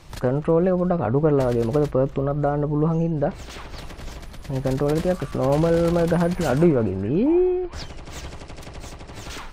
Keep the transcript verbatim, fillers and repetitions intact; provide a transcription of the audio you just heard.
control එක පොඩ්ඩක් අඩු කරලා වගේ මොකද පර්ක් තුනක් දාන්න පුළුවන් හින්දා මේ කන්ට්‍රෝල් එක ටිකක් නෝමල්ම ගහද්දි අඩුයි වගේ නේ